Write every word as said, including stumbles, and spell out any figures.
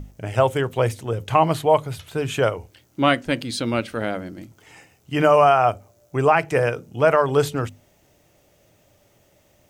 and a healthier place to live. Thomas, welcome to the show. Mike, thank you so much for having me. You know, uh, we like to let our listeners